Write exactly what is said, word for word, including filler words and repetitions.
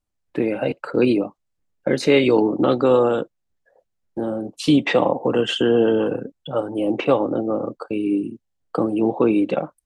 对，还可以哦，而且有那个嗯季票或者是呃年票，那个可以更优惠一点儿。